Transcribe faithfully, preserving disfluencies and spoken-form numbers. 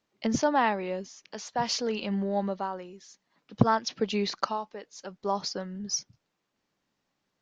In some areas, especially in warmer valleys, the plants produce carpets of blossoms.